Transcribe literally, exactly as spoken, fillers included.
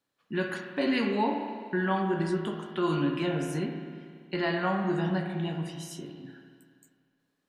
Le kpèlèwo, langue des autochtones guérzé, est la langue vernaculaire officielle.